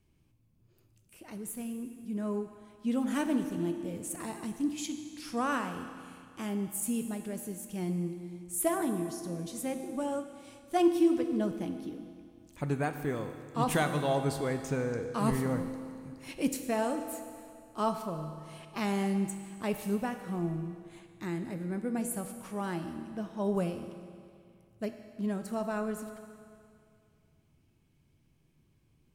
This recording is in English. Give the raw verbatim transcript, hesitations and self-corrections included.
I was saying, you know, you don't have anything like this. I, I think you should try and see if my dresses can sell in your store. And she said, well, thank you, but no thank you. How did that feel? Awful. You traveled all this way to awful. New York. It felt awful. And I flew back home, and I remember myself crying the whole way. Like, you know, twelve hours of